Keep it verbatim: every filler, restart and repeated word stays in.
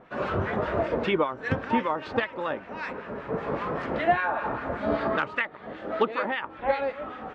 T-bar, T-bar, stack the leg. Get out! Now stack. Look for half. Got it.